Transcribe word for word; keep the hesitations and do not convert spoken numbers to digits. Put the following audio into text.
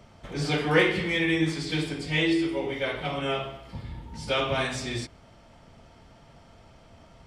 This is a great community. This is just a taste of what we got coming up. Stop by and see us.